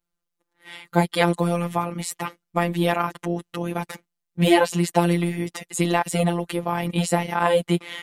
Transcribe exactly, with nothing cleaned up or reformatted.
Kaikki alkoi olla valmista, vain vieraat puuttuivat. Vieraslista oli lyhyt, sillä siinä luki vain isä ja äiti,